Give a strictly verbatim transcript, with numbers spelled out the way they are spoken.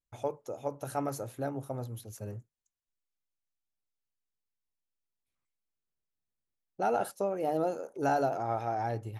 حط حط خمس افلام وخمس مسلسلات. لا لا اختار يعني، ما- لا لا ع- عادي،